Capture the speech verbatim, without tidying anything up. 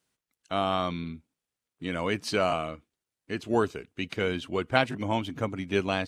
um, you know, it's uh, it's worth it because what Patrick Mahomes and company did last